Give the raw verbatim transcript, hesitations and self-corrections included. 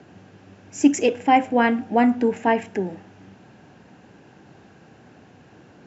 six eight five one one two five two